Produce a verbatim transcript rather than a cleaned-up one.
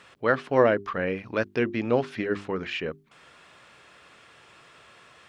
Wherefore I pray, let there be no fear for the ship.